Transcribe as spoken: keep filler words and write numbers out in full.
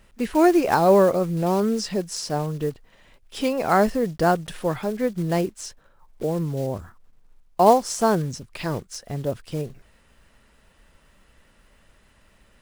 Before the hour of nones had sounded, King Arthur dubbed four hundred knights or more, all sons of counts and of kings.